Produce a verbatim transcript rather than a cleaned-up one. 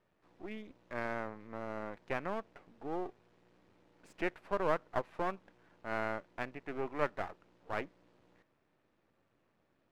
We um, uh, cannot go straightforward upfront uh, antitubercular drug. Why?